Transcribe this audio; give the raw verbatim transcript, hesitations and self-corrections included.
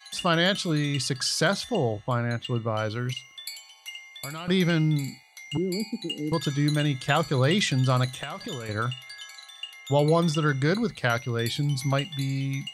financially successful financial advisors are not even realistically able to do many calculations on a calculator, while ones that are good with calculations might be